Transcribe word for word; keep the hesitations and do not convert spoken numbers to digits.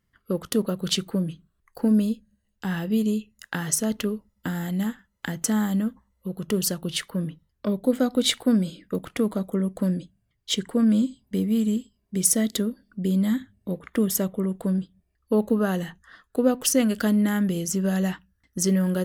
okutuuka ku kikumi. Kumi, abiri, asatu, ana, ataano okutuusa ku kikumi. Okuva ku kikumi okutuuka ku lukumi. Kikumi, bibiri, bisatu, bina okutuusa ku lukumi. Okubala kuba kusengeka nnamba ezibala. Zino nga